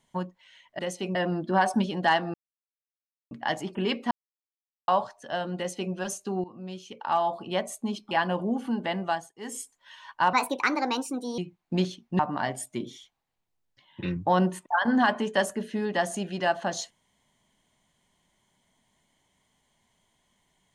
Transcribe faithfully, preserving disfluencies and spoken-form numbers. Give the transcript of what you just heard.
Und deswegen, ähm, du hast mich in deinem, als ich gelebt habe, auch, ähm, deswegen wirst du mich auch jetzt nicht gerne rufen, wenn was ist. Aber, aber es gibt andere Menschen, die mich haben als dich. Mhm. Und dann hatte ich das Gefühl, dass sie wieder verschwinden.